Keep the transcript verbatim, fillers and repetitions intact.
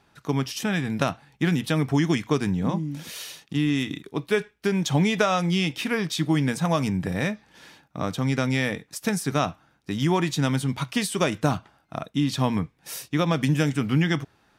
특검을 추천해야 된다. 이런 입장을 보이고 있거든요. 음. 이 어쨌든 정의당이 키를 쥐고 있는 상황인데 어, 정의당의 스탠스가 이월이 지나면 좀 바뀔 수가 있다. 아, 이 점은 이거 아마 민주당이 좀 눈여겨보